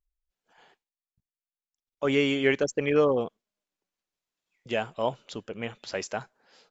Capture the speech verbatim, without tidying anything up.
Oye, ¿y ahorita has tenido... Ya, oh, súper, mira, pues ahí está.